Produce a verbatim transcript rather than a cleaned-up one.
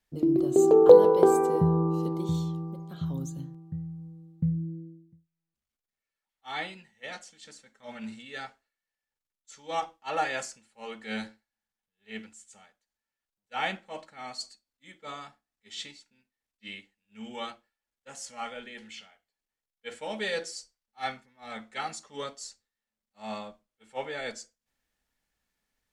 Nimm das Allerbeste für dich mit nach Hause. Ein herzliches Willkommen hier zur allerersten Folge Lebenszeit. Dein Podcast über Geschichten, die nur das wahre Leben schreibt. Bevor wir jetzt einfach mal ganz kurz, äh, bevor wir jetzt